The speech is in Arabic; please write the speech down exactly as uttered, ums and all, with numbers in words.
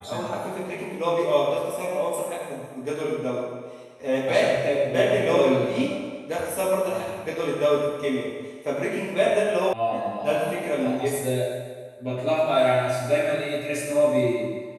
عشان عارفه فكره اللي هو بي اه ده اختصار لعنصر حقيقي في الجدول الدوري. آه باد باد اللي هو البي ده اختصار برضه حقيقي في الجدول الدوري في الكيمياء. فبريكنج باد ده اللي هو اه ده الفكره اللي اصل بتلخبط يعني، اصل دايما ايه تحس ان هو بي